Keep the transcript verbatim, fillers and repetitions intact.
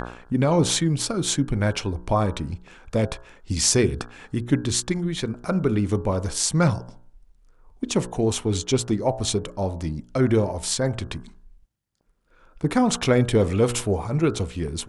He now assumed so supernatural a piety that, he said, he could distinguish an unbeliever by the smell, which of course was just the opposite of the odour of sanctity. The Counts claimed to have lived for hundreds of years